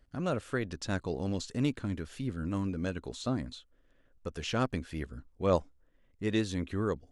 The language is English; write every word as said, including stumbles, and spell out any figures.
I'm not afraid to tackle almost any kind of fever known to medical science. But the shopping fever, well, it is incurable.